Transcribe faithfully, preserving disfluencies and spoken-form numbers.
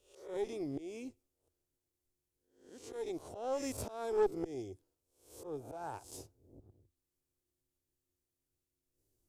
trading me? You're trading quality time with me for that.